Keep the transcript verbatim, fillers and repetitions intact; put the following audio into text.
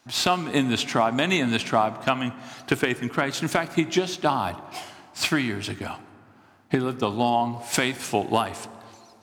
Some in this tribe, many in this tribe, coming to faith in Christ. In fact, he just died three years ago. He lived a long, faithful life.